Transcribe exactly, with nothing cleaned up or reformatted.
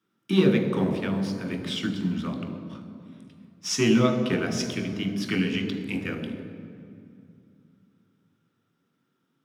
et avec confiance avec ceux qui nous entourent. C'est là que la sécurité psychologique intervient.